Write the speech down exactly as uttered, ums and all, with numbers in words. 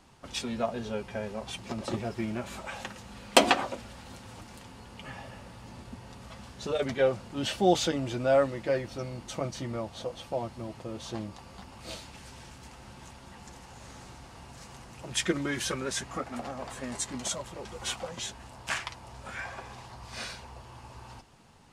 Actually that is okay, that's plenty heavy enough. So there we go, there's four seams in there and we gave them twenty mil, so that's five mil per seam. I'm just going to move some of this equipment out of here to give myself a little bit of space.